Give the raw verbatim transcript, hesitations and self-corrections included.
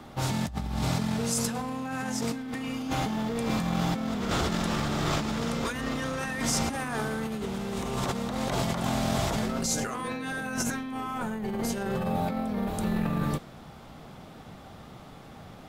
as tall as can be, when your legs carry me, strong as the morning sun.